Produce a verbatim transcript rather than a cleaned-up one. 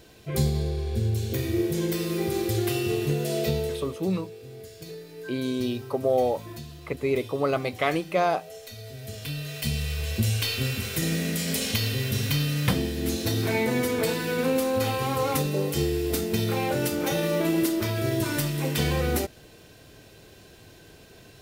Souls uno. Y como, ¿qué te diré? Como la mecánica...